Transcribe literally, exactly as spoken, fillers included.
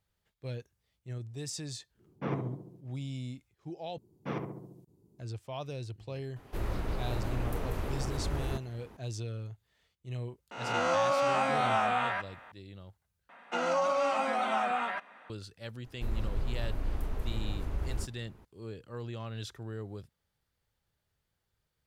But, you know, this is who we, who all, as a father, as a player, as, you know, a businessman, or as a, you know, as an ambassador, like, the, you know, was everything. You know, he had the incident early on in his career with